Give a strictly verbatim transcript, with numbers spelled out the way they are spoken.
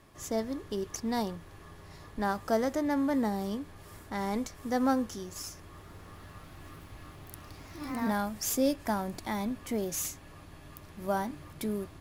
seven, eight, nine. Now color the number nine and the monkeys. Now say count and trace. one, two,